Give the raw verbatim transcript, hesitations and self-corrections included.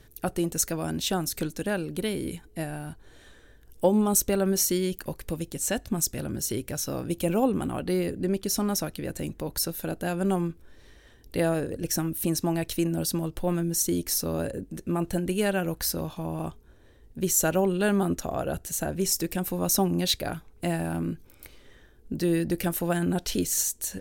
Att det inte ska vara en könskulturell grej. Eh, om man spelar musik och på vilket sätt man spelar musik. Alltså vilken roll man har. Det är, det är mycket sådana saker vi har tänkt på också. För att även om det liksom finns många kvinnor som håller på med musik, så man tenderar också att ha vissa roller man tar. Att så här, visst, du kan få vara sångerska. Eh, du, du kan få vara en artist.